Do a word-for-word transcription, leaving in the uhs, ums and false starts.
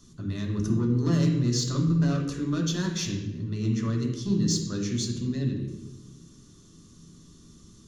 A man with a wooden leg may stump about through much action and may enjoy the keenest pleasures of humanity.